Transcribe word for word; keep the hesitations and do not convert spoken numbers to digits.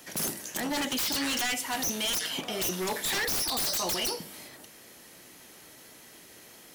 I'm going to be showing you guys how to make a rope purse or sewing.